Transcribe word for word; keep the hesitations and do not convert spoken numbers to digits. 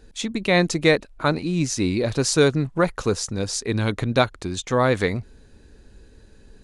She began to get uneasy at a certain recklessness in her conductor's driving.